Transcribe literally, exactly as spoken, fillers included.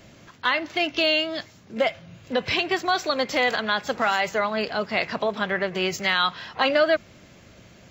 I'm thinking that the pink is most limited. I'm not surprised. There are only, okay, a couple of hundred of these now. I know there